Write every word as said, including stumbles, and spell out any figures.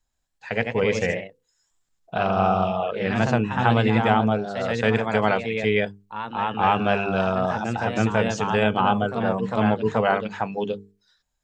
حاجات كويسه يعني. آه يعني مثلا محمد هنيدي عمل آه، صعيدي في الجامعه الامريكيه، عمل آه، حمام في امستردام، عمل آه، رمضان مبروك ابو العالمين حموده.